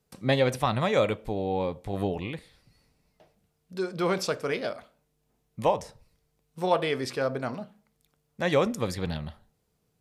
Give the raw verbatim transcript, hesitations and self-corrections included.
Men jag vet inte fan hur man gör det på, på volley. Du, du har inte sagt vad det är. Vad? Vad det är vi ska benämna. Nej, jag vet inte vad vi ska benämna.